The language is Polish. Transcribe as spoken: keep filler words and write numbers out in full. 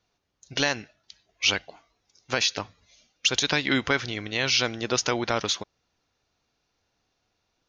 Glen — rzekł. — Weź to. Przeczytaj i upewnij mnie, żem nie dostał udaru słownego.